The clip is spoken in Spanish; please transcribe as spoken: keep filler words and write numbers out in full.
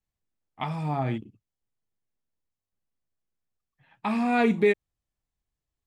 Ay, ay,